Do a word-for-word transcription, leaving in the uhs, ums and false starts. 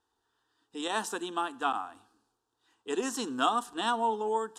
He asked that he might die. It is enough now, O Lord,